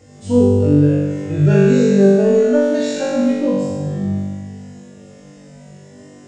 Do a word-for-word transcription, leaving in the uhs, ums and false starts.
سوق البديل